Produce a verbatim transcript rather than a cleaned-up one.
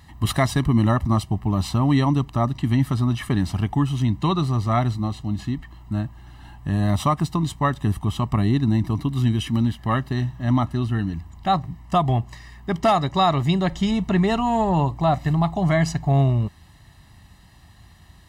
buscar sempre o melhor para a nossa população, e é um deputado que vem fazendo a diferença. Recursos em todas as áreas do nosso município, né? É só a questão do esporte, que ele ficou só para ele, né? Então todos os investimentos no esporte é, é Matheus Vermelho. Tá, tá bom. Deputado, é claro, vindo aqui, primeiro, claro, tendo uma conversa com